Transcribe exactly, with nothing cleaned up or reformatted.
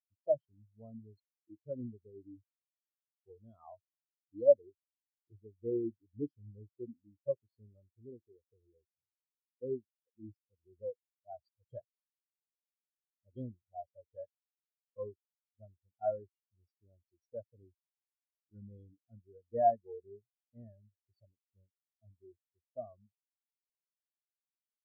sessions. One was returning the baby for now. The other is a vague admission they shouldn't be focusing on political affiliation. Those, at least, are the results last I checked. Again, last I checked, both Jonathan Irish and his fiancée Stephanie remain under a gag order and, to some extent, under the thumb